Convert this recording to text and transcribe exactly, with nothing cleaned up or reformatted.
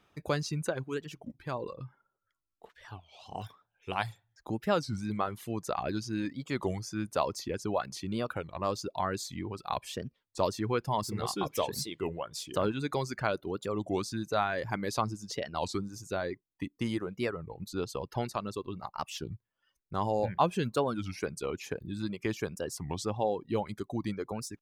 关心在乎的就是股票了。股票好，来，股票其实蛮复杂，就是依据公司早期还是晚期，你有可能拿到的是 R S U 或是 option。早期会通常是拿 option。什么是早期跟晚期？早期就是公司开了多久，如果是在还没上市之前，然后甚至是在 第, 第一轮、第二轮融资的时候，通常那时候都是拿 option。然后 option 中文就是选择权，嗯、就是你可以选在什么时候用一个固定的公司